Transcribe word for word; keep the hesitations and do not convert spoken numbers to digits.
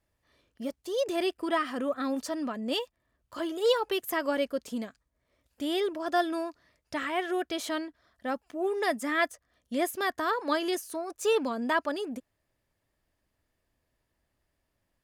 यति धेरै कुराहरू आउँछन् भन्ने कहिल्यै अपेक्षा गरेको थिइनँ। तेल बदल्नु, टायर रोटेसन, र पूर्ण जाँच, यसमा त मैले सोचेभन्दा पनि धेरै